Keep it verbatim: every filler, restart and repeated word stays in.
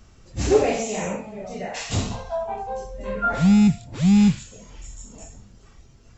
特别香，这个。